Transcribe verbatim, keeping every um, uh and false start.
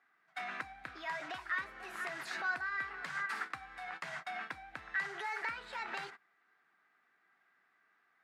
Eu de astăzi sunt școlar. Am gândat și-a de